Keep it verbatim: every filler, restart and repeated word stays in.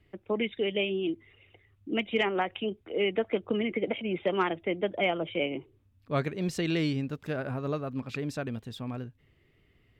booliisku ay leeyihiin ma jiraan laakiin dadka community-ga dhexdiisa maaragtay dad ayaa la sheegay waa gar imisay leeyihiin dadka hadallada aad maqashay imisa dhimatay Soomaalida